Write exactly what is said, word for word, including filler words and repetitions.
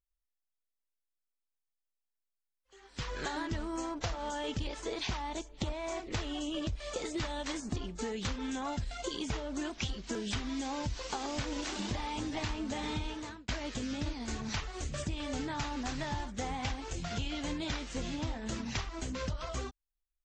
My new boy gets it how to get me. His love is deeper, you know. He's a real keeper, you know. Oh, bang, bang, bang, I'm breaking in, stealing all my love back, giving it to him.